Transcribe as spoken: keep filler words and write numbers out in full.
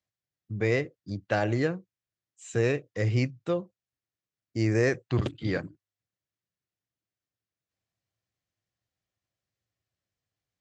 B, Italia, C, Egipto y D, Turquía.